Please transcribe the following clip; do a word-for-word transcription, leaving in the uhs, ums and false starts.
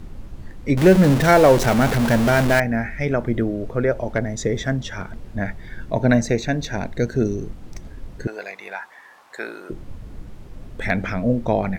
อีกเรื่องหนึ่งถ้าเราสามารถทำการบ้านได้นะให้เราไปดูเขาเรียก organization chart นะ organization chart ก็คือคืออะไรดีล่ะคือแผนผังองค์กร